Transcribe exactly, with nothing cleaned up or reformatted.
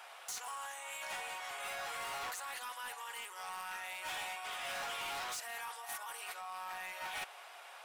Cause I got my money right. Said I'm a funny guy.